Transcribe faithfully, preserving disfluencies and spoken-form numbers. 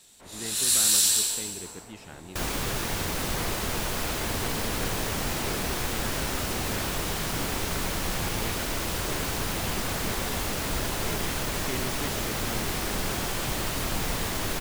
Presidente Obama di sospendere per dieci anni